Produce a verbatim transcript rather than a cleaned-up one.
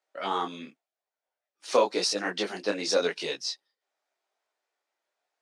um, focused and are different than these other kids.